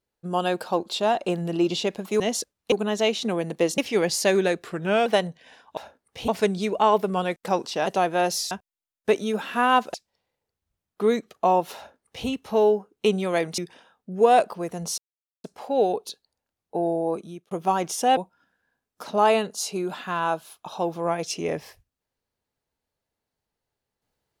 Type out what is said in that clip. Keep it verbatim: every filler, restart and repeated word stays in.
monoculture in the leadership of the organization or in the business. If you're a solopreneur, then often you are the monoculture, diverse, but you have a group of people in your own to work with and support, or you provide service for clients who have a whole variety of